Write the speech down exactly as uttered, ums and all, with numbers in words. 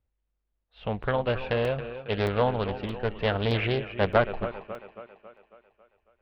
Son plan d'affaires est de vendre des hélicoptères légers à bas coût.